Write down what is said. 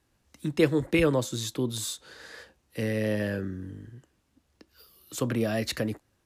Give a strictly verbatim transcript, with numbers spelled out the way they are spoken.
interromper os nossos estudos é, sobre a ética